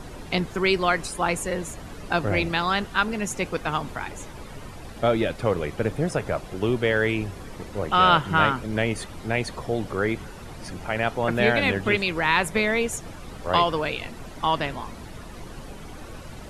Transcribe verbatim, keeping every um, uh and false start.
and three large slices of right. green melon, I'm going to stick with the home fries. Oh, yeah, totally. But if there's like a blueberry, like uh-huh. a ni- nice nice cold grape, some pineapple in if there. If you're going to bring just... me raspberries, right. all the way in, all day long.